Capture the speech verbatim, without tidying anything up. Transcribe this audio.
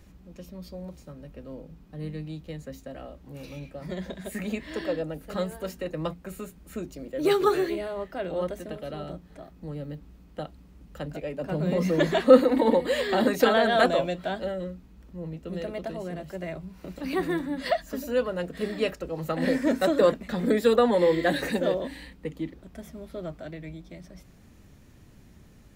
私もそう思ってたんだけど、アレルギー検査したらもうなんか杉とかがなんかカンストしててマックス数値みたいなやばい、いやわかる、終わってたからもうやめた、勘違いだと思うのもうあの冗談だとやめた、うん、もう認めることにしました。認めた方が楽だよ、うん、そうすればなんか点鼻薬とかもさ、もうだっては花粉症だものみたいな感じでできる。私もそうだった、アレルギー検査して